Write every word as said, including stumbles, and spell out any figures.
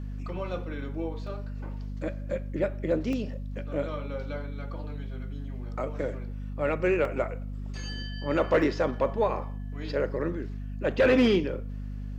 Comment l'appelait, le bois au sac? euh, euh, Gentil Non, euh, non la, la, la cornemuse, le bignou. Là. Ah, euh, on appelait la, la, on appelait ça en patois, oui. C'est la cornemuse. La calémine.